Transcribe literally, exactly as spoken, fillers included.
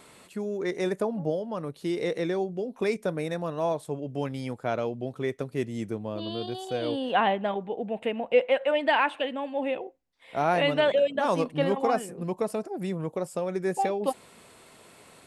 que o, ele é tão bom, mano, que ele é o Bon Clay também, né, mano? Nossa, o Boninho, cara. O Bon Clay é tão querido, mano. Meu Deus do céu. Sim. Ai, não, o, Bo- o Bon Clay, mo- eu, eu, eu ainda acho que ele não morreu. Ai, Eu mano. ainda, eu ainda Não, no, sinto que no ele meu não coração, no morreu. meu coração ele tá vivo. No meu coração ele desceu.